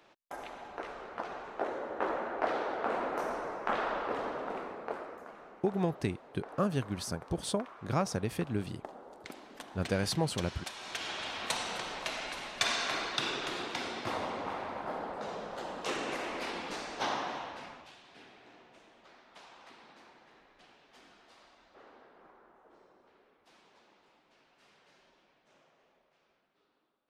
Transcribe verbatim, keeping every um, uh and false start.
Augmenté de un virgule cinq pour cent grâce à l'effet de levier. L'intéressement sur la pluie.